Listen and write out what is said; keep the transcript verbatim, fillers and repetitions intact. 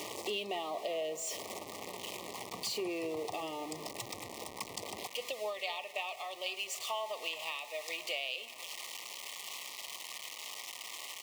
email is to um, get the word out about our ladies' call that we have every day.